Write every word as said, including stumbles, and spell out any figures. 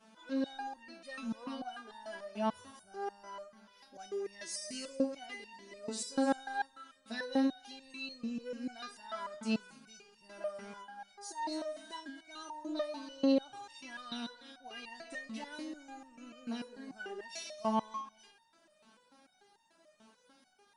يعلم الجهر وما يخفى ونيسرك لليسرى فذكر إن نفعت الذكرى سيذكر من يخشى ويتجنبها الأشقى